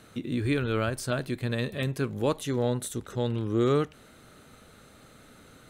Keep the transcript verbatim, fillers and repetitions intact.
You here on the right side, you can enter what you want to convert